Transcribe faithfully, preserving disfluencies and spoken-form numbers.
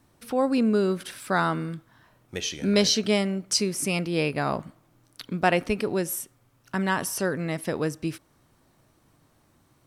Before we moved from Michigan, Michigan right? to San Diego, but I think it was, I'm not certain if it was before.